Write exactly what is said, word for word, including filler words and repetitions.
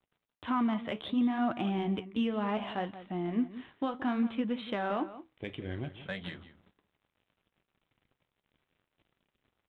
Thomas Aquino and Eli Hudson. Welcome to the show. Thank you very much. Thank you.